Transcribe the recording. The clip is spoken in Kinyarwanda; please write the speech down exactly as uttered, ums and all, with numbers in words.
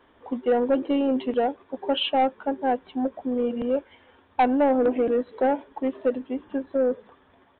kugira ngo ajye yinjira uko ashaka nta kimukumiriye anoroherezwa kuri serivisi zose.